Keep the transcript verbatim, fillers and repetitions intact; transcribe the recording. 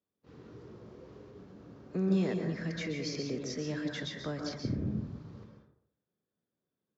Нет, не хочу веселиться, я хочу спать.